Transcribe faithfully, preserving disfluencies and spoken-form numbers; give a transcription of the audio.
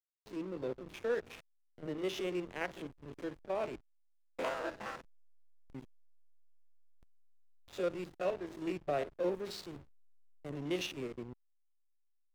in the local church and initiating action from the church body. So these elders lead by overseeing and initiating